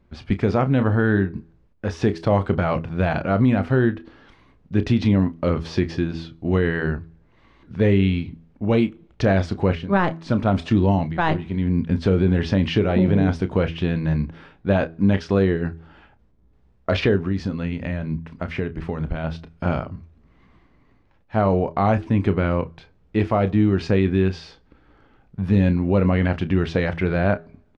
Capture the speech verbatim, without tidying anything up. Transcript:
because I've never heard a six talk about that. I mean, I've heard the teaching of sixes where they wait to ask the question, right, sometimes too long before right. you can even, and so then they're saying, should I mm-hmm. even ask the question? And that next layer I shared recently, and I've shared it before in the past, um, how I think about, if I do or say this, then what am I going to have to do or say after that?